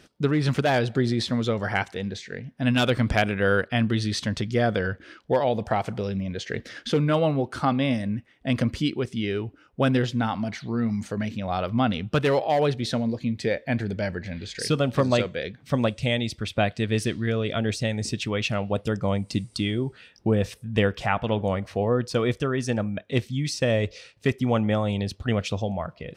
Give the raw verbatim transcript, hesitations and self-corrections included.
the reason for that is Breeze Eastern was over half the industry, and another competitor and Breeze Eastern together were all the profitability in the industry. So no one will come in and compete with you when there's not much room for making a lot of money, but there will always be someone looking to enter the beverage industry. So then from like, so big. from like Tandy's perspective, is it really understanding the situation on what they're going to do with their capital going forward? So if there isn't a, if you say fifty-one million is pretty much the whole market,